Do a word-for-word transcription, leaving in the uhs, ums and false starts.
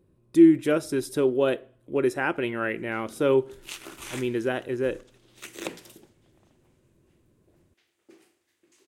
do justice to what, what is happening right now. So, I mean, is that is that